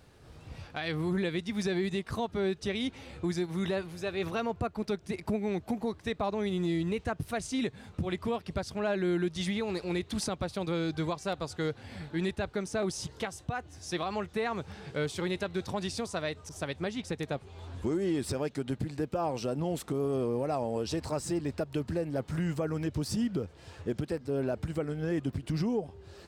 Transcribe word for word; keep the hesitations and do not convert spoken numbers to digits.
Ah, vous l'avez dit, vous avez eu des crampes, euh, Thierry. Vous, vous, vous avez vraiment pas concocté, con, concocté pardon, une, une étape facile pour les coureurs qui passeront là le, le dix juillet. On est, on est tous impatients de, de voir ça parce qu'une étape comme ça, aussi casse-pattes, c'est vraiment le terme. Euh, sur une étape de transition, ça va être, ça va être magique cette étape. Oui, oui, c'est vrai que depuis le départ, j'annonce que euh, voilà, j'ai tracé l'étape de plaine la plus vallonnée possible et peut-être la plus vallonnée depuis toujours.